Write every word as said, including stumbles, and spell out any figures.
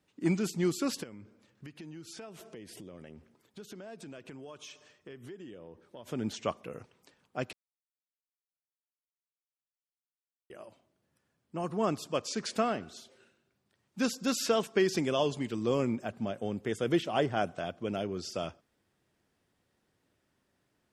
In this new system, we can use self-paced learning. Just imagine I can watch a video of an instructor. I can not once, but six times. This, this self-pacing allows me to learn at my own pace. I wish I had that when I was uh,